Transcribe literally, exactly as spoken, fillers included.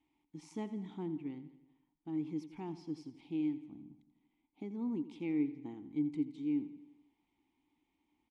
The seven hundred, by his process of handling, had only carried them into June.